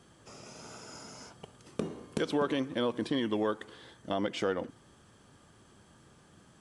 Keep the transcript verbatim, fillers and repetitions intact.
It's working, and it'll continue to work, and I'll make sure I don't